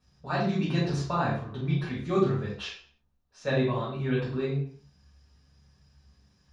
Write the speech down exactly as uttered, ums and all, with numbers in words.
Why did you begin to spy for Dmitri Fyodorovitch? Said Ivan irritably.